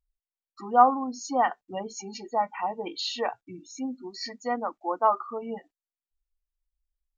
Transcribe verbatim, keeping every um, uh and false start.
主要路线为行驶在台北市与新竹市间的国道客运。